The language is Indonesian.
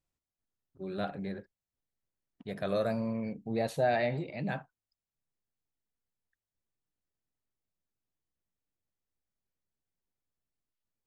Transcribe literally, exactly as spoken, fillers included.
gula gitu. Ya kalau orang biasa yang sih enak.